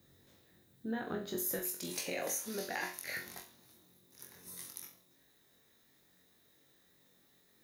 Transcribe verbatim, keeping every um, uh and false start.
And that one just says details on the back.